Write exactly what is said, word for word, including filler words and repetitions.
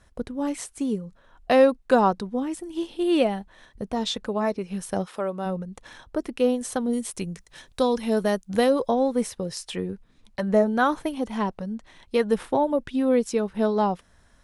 But why steal? Oh God, why isn't he here? Natasha quieted herself for a moment, but again some instinct told her that though all this was true, and though nothing had happened, yet the former purity of her love